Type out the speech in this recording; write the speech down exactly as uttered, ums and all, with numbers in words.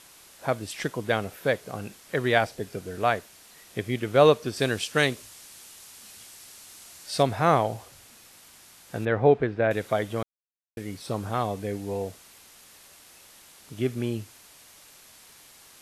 have this trickle down effect on every aspect of their life. If you develop this inner strength somehow, and their hope is that if I join the community somehow they will give me